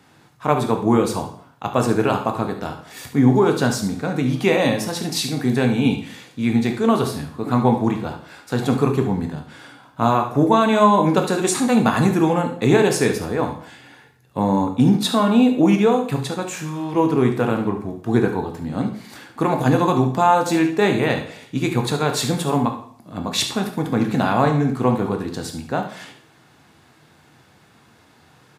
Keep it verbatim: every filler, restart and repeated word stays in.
할아버지가 모여서 아빠 세대를 압박하겠다. 뭐 요거였지 않습니까? 근데 이게 사실은 지금 굉장히 이게 굉장히 끊어졌어요. 그 강권고리가. 사실 좀 그렇게 봅니다. 아, 고관여 응답자들이 상당히 많이 들어오는 에이알에스에서요. 어, 인천이 오히려 격차가 줄어들어 있다는 걸 보, 보게 될 것 같으면 그러면 관여도가 높아질 때에 이게 격차가 지금처럼 막, 막 십 퍼센트 포인트 막 이렇게 나와 있는 그런 결과들 있지 않습니까?